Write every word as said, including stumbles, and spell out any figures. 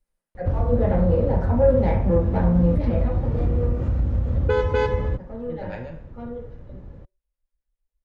là coi như là đồng nghĩa là không có liên lạc được bằng những cái hệ thống không gian luôn. Là coi như là coi như